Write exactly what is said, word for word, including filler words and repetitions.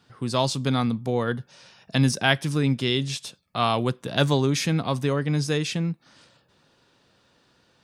who's also been on the board and is actively engaged uh, with the evolution of the organization.